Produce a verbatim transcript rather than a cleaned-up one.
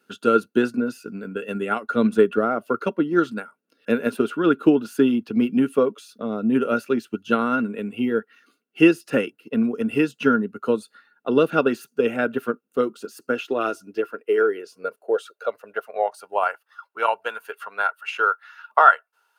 does business and, and, the, and the outcomes they drive for a couple of years now. And, and so it's really cool to see, to meet new folks, uh, new to us, at least with John, and, and hear his take and, and his journey, because I love how they they have different folks that specialize in different areas and, of course, come from different walks of life. We all benefit from that for sure. All right.